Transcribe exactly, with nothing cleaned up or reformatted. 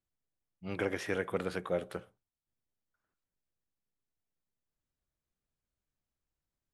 Mm, Creo que sí recuerdo ese cuarto.